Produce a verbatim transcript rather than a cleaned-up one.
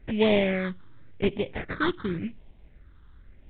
where it gets tricky